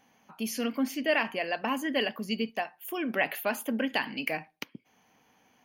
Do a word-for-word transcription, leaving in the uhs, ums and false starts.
Sono considerati alla base della cosiddetta "full breakfast" britannica.